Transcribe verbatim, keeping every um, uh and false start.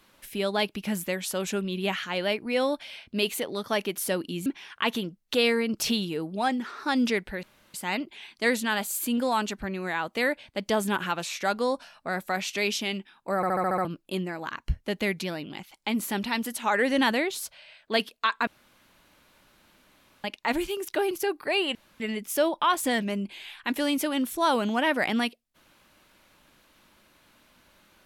feel like because their social media highlight reel makes it look like it's so easy. I can guarantee you one hundred percent there's not a single entrepreneur out there that does not have a struggle or a frustration or a problem in their lap that they're dealing with. And sometimes it's harder than others. Like I, I'm like everything's going so great and it's so awesome and I'm feeling so in flow and whatever. And like